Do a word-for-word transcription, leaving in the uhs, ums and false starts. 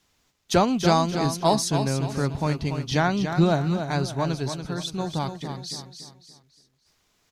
Zheng Zhang is also known for appointing Zhang Guan as one of his personal doctors.